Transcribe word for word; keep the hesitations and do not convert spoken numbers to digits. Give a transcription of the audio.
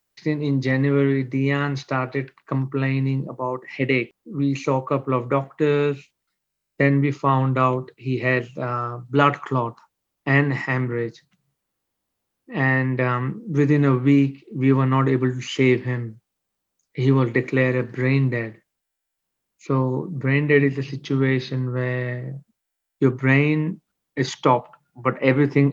In January, Diane started complaining about headache. We saw a couple of doctors. Then we found out he had uh, blood clot and hemorrhage. And um, within a week, we were not able to save him. He was declared a brain dead. So brain dead is a situation where your brain is stopped, but everything